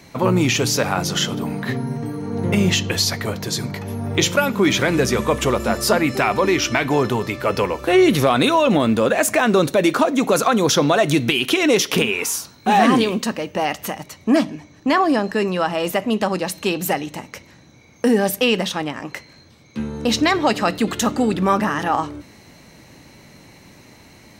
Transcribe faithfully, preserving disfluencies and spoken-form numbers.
Val mi is összeházasodunk. És összeköltözünk. És Franco is rendezi a kapcsolatát Saritával, és megoldódik a dolog. Így van, jól mondod. Eskandont pedig hagyjuk az anyósommal együtt békén, és kész. Várjunk csak egy percet. Nem, nem olyan könnyű a helyzet, mint ahogy azt képzelitek. Ő az édesanyánk. És nem hagyhatjuk csak úgy magára.